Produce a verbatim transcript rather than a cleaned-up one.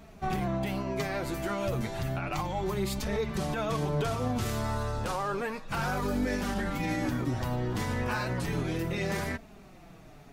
Addicting as a drug, I'd always take a double dose. Darling, I remember you, I'd do it every